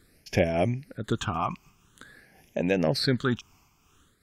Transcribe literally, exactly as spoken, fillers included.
tab at the top, and then I'll simply